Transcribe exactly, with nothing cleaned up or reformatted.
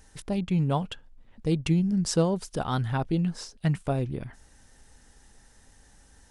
If they do not, they doom themselves to unhappiness and failure.